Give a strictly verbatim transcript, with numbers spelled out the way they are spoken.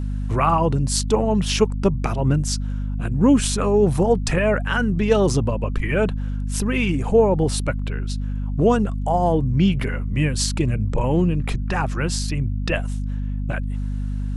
growled and storms shook the battlements, and Rousseau, Voltaire, and Beelzebub appeared, three horrible spectres. One all meagre, mere skin and bone, and cadaverous, seemed death, that